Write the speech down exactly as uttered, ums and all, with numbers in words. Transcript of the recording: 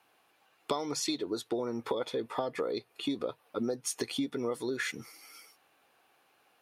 Balmaceda was born in Puerto Padre, Cuba, amidst the Cuban Revolution.